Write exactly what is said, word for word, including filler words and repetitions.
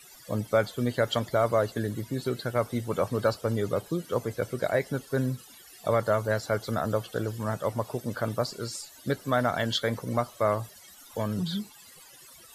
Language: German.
Und weil es für mich halt schon klar war, ich will in die Physiotherapie, wurde auch nur das bei mir überprüft, ob ich dafür geeignet bin. Aber da wäre es halt so eine Anlaufstelle, wo man halt auch mal gucken kann, was ist mit meiner Einschränkung machbar. Und mhm.